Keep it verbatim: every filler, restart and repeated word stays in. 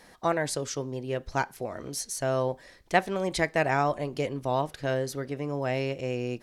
on our social media platforms. So definitely check that out and get involved because we're giving away a